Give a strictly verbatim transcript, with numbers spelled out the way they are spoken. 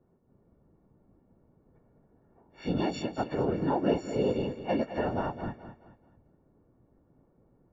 Щенячий патруль, новые серии, Электролампа.